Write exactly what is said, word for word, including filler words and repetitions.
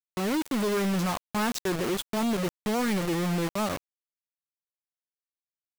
The roof of the room was not plastered, but was formed of the flooring of the room below.